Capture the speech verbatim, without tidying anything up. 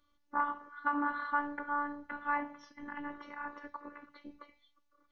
War Ramachandran bereits in einer Theatergruppe tätig?